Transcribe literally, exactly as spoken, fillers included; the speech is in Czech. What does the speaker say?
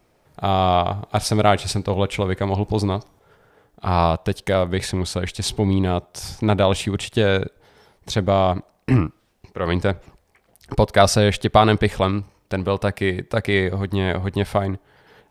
A, a jsem rád, že jsem tohle člověka mohl poznat. A teďka bych si musel ještě vzpomínat na další, určitě třeba, promiňte, potkal se ještě Štěpánem Pichlem, ten byl taky, taky hodně, hodně fajn.